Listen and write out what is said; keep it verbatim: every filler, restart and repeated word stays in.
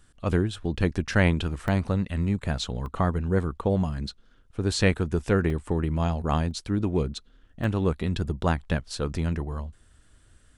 Others will take the train to the Franklin and Newcastle or Carbon River coal mines for the sake of the thirty or forty mile rides through the woods and a look into the black depths of the underworld.